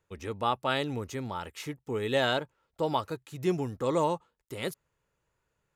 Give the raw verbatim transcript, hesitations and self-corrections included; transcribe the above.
म्हज्या बापायन म्हजें मार्कशीट पळयल्यार तो म्हाका कितें म्हणटलो तेंच